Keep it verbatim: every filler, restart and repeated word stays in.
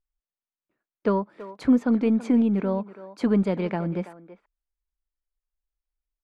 또 충성된 증인으로 죽은 자들 가운데서